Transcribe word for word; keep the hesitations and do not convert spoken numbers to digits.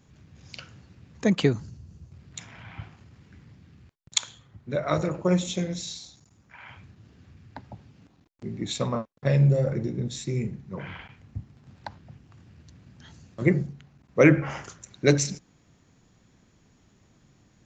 Thank you. The other questions? Maybe some hand I didn't see. No. Okay. Well, let's